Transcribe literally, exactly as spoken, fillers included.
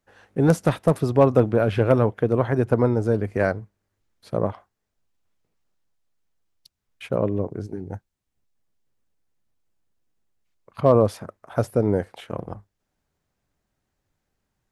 الناس تحتفظ برضك بأشغالها وكده، الواحد يتمنى ذلك يعني، بصراحة. إن شاء الله بإذن الله. خلاص، هستناك إن شاء الله.